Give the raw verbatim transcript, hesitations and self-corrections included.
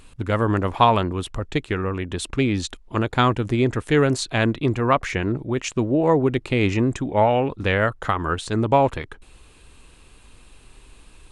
The government of Holland was particularly displeased on account of the interference and interruption which the war would occasion to all their commerce in the Baltic.